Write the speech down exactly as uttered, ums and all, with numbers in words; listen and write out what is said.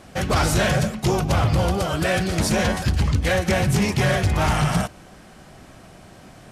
ẹ pàṣẹ kó bá mọ́ wọn lẹ́nu iṣẹ́ gẹ́gẹ́ tí kẹ́ pa.